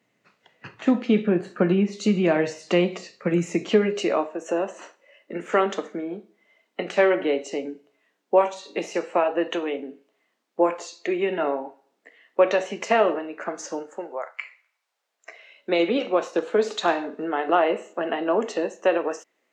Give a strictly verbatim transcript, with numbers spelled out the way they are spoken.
Two People's Police G D R State Police Security Officers in front of me, interrogating. What is your father doing? What do you know? What does he tell when he comes home from work? Maybe it was the first time in my life when I noticed that I was